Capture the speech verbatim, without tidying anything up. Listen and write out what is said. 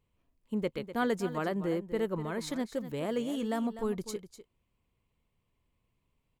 இந்த டெக்னாலஜி வளர்ந்து பிறகு மனுஷனுக்கு வேலையே இல்லாம போயிடுச்சு.